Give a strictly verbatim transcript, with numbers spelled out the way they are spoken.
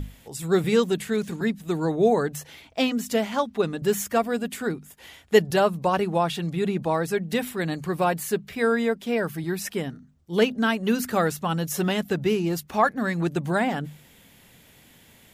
Reveal the Truth, Reap the Rewards aims to help women discover the truth that Dove body wash and beauty bars are different and provide superior care for your skin. Late night news correspondent Samantha Bee is partnering with the brand